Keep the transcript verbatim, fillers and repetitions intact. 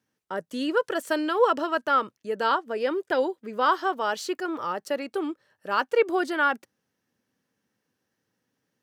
अतीव प्रसन्नौ अभवतां यदा वयं तौ विवाहवार्षिकम् आचरितुं रात्रिभोजनार्थं